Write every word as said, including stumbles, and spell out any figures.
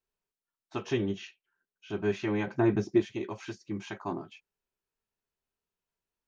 Co czynić, żeby się jak najbezpieczniej o wszystkim przekonać?